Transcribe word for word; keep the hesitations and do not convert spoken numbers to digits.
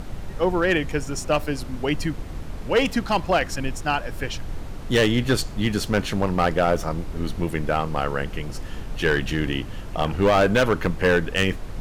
overrated because the stuff is way too, way too complex and it's not efficient. Yeah, you just you just mentioned one of my guys on who's moving down my rankings, Jerry Jeudy, um, who I had never compared any